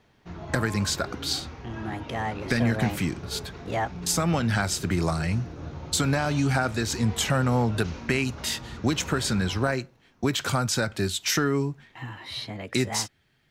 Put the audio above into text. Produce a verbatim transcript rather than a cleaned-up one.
everything stops. Oh my God, you're Then so you're right. confused. Yep. Someone has to be lying. So now you have this internal debate. Which person is right? Which concept is true? Oh, shit, exactly. It's